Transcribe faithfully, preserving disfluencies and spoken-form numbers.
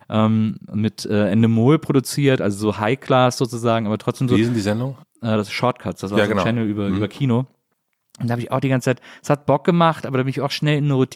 ähm, mit äh, Endemol produziert, also so High-Class sozusagen, aber trotzdem so. Wie ist die Sendung? Äh, das ist Shortcuts, das war ja, so ein genau. Channel über, mhm. über Kino. Und da habe ich auch die ganze Zeit, es hat Bock gemacht, aber da bin ich auch schnell in eine